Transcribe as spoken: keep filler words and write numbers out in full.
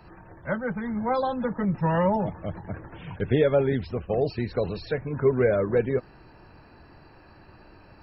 Everything's well under control. If he ever leaves the force, he's got a second career ready.